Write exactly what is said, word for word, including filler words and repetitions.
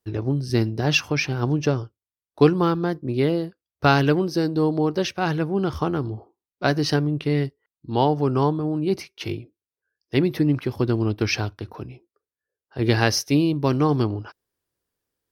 پهلوون زندش خوشه عمو جان. گل محمد میگه پهلوون زنده و مردش پهلوون خانمو. بعدش هم این که ما و ناممون یه تیکه‌ایم. نمیتونیم که خودمون رو دو شقه کنیم. اگه هستیم با ناممون.